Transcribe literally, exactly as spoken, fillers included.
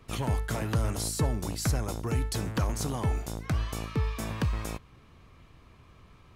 Clark, I learn a song, we celebrate and dance along.